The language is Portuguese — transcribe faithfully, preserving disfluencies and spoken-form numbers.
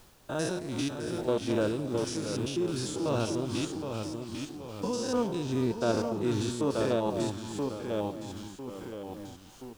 Girarem nossos sentidos e sua razão poderão digitar a corrigir sua